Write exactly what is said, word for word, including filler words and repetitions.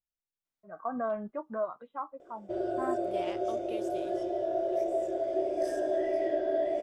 Hay là có nên chốt đơn ở cái shop hay không ha? Dạ, ok chị.